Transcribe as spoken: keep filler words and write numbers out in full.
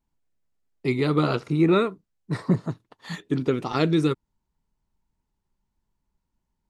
إجابة أخيرة. أنت بتعاني زي